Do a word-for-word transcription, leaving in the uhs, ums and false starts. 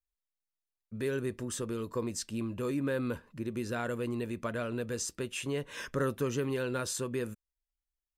Bill by působil komickým dojmem, kdyby zároveň nevypadal nebezpečně, protože měl na sobě